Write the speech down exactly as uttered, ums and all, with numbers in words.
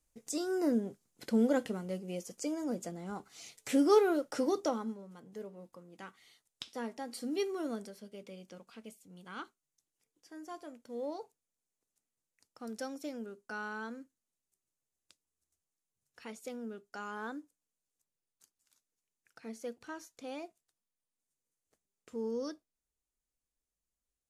찍는 동그랗게 만들기 위해서 찍는 거 있잖아요. 그거를 그것도 한번 만들어 볼 겁니다. 자, 일단 준비물 먼저 소개해 드리도록 하겠습니다. 천사점토, 검정색 물감, 갈색 물감, 갈색 파스텔, 붓,